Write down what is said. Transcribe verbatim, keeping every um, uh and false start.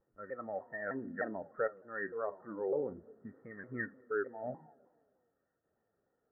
I get them all packed and got them all prepped and ready to rock and roll, and you came in here to spray them all.